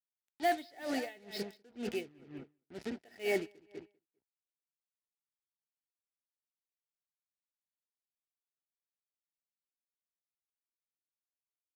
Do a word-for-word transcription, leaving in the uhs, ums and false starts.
لا مش قوي يعني، مش هتصدمي جامد، بس انت تخيلي كده.